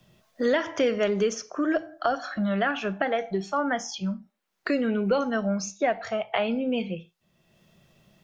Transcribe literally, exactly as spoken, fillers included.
L'Artevelde School offre une large palette de formations que nous nous bornerons ci-après à énumérer.